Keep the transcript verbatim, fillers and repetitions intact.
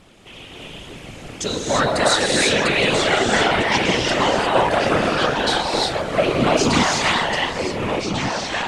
To participate in the magic of the gods, we must have that.